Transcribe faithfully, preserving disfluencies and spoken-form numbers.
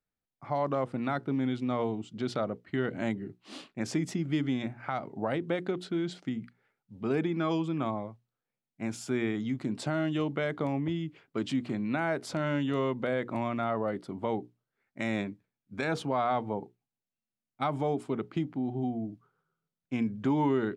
hauled off and knocked him in his nose just out of pure anger. And C T Vivian hopped right back up to his feet, bloody nose and all, and said, you can turn your back on me, but you cannot turn your back on our right to vote. And that's why I vote. I vote for the people who endured